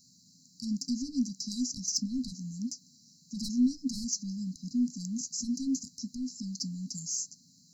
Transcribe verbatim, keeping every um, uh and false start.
And even in the case of small government, the government does very important things sometimes that people fail to notice.